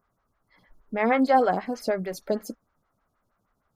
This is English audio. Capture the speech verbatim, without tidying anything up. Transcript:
Mariangela has served as principal